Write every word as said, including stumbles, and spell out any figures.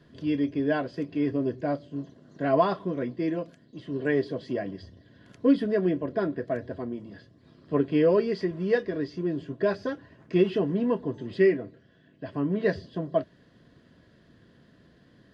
quiere quedarse, que es donde está su trabajo, reitero, y sus redes sociales. Hoy es un día muy importante para estas familias, porque hoy es el día que reciben su casa que ellos mismos construyeron. Las familias son parte